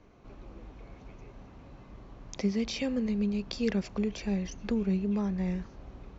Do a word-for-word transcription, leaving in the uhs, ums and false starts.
ты зачем на меня кира включаешь дура ебаная